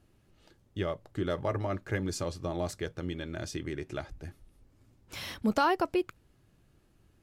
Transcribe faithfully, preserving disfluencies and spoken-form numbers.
Ja kyllä varmaan Kremlissä osataan laskea, että minne nämä siviilit lähtee. Mutta aika pit...